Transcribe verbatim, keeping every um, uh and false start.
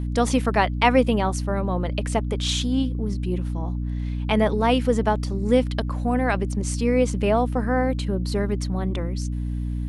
Dulce forgot everything else for a moment except that she was beautiful, and that life was about to lift a corner of its mysterious veil for her to observe its wonders.